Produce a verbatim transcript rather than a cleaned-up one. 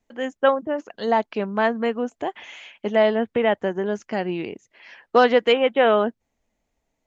de Stones, la que más me gusta es la de los Piratas de los Caribes. Como yo te dije, yo